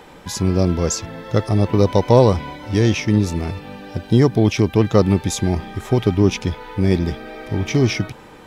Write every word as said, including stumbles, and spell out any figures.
на Донбассе. Как она туда попала, я еще не знаю. От нее получил только одно письмо и фото дочки Нелли. Получил еще